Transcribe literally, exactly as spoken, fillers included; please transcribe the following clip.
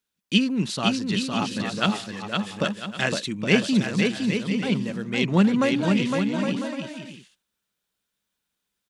Eaten sausages often enough, enough, but as to making them, making them, I never made one in my life.